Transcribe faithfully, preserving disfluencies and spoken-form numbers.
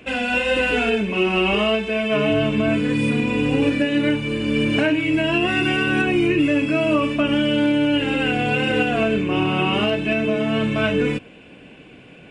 Madhav Madhusudan Harinarayan Gopal Madhav Madhu